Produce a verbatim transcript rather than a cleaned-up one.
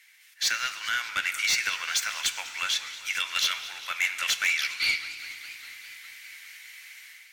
S'ha de donar en benefici del benestar dels pobles i del desenvolupament dels països.